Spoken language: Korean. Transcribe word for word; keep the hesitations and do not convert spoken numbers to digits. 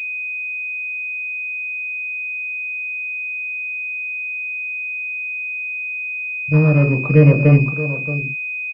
그러나라도 그런 어떤, 그런 어떤